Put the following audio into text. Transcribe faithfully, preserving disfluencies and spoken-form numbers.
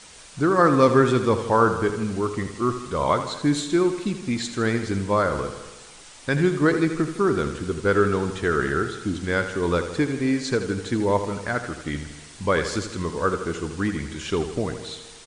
There are lovers of the hard-bitten working earth dogs who still keep these strains inviolate, and who greatly prefer them to the better-known terriers whose natural activities have been too often atrophied by a system of artificial breeding to show points.